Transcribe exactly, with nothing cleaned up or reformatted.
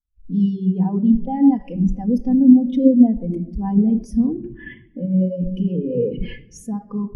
Y ahorita la que me está gustando mucho es la del Twilight Zone, eh, que sacó